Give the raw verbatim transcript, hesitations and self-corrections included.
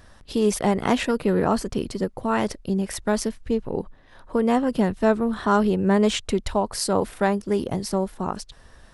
He is an actual curiosity to the quiet, inexpressive people who never can fathom how he managed to talk so frankly and so fast.